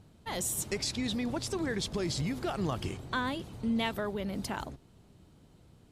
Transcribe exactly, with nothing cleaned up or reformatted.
Yes. Excuse me, what's the weirdest place you've gotten lucky? I never win and tell.